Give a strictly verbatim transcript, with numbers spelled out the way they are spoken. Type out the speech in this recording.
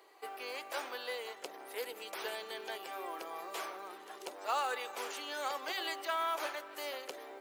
के कमले फिर भी चैन नहीं आना, सारी खुशियां मिल जावन ते